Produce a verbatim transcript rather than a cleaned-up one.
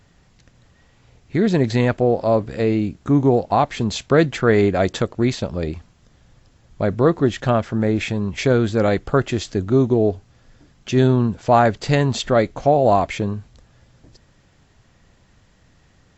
Here's an example of a Google option spread trade I took recently. My brokerage confirmation shows that I purchased the Google June five ten strike call option.